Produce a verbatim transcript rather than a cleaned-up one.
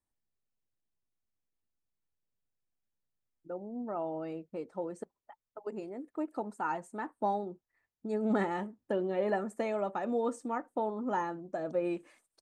Đúng rồi, thì hồi xưa tôi thì nhất quyết không xài smartphone, nhưng mà từ ngày đi làm sale là phải mua smartphone làm, tại vì